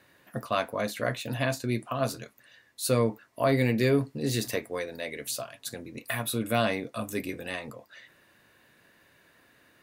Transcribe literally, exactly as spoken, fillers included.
Our clockwise direction has to be positive. So all you're going to do is just take away the negative sign. It's going to be the absolute value of the given angle.